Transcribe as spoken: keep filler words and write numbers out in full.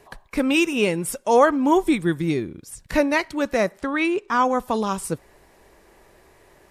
comedians, or movie reviews. Connect with that three-hour philosophy